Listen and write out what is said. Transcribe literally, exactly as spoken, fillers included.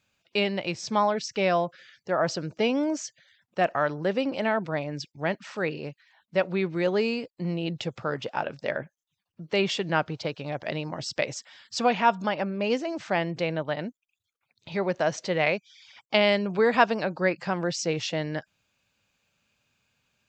In a smaller scale, there are some things that are living in our brains rent-free that we really need to purge out of there. They should not be taking up any more space. So I have my amazing friend, Dana Lynn, here with us today, and we're having a great conversation